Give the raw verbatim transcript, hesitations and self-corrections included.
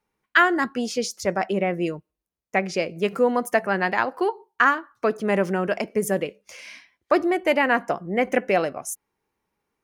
a napíšeš třeba i review. Takže děkuju moc takhle na dálku a pojďme rovnou do epizody. Pojďme teda na to, netrpělivost.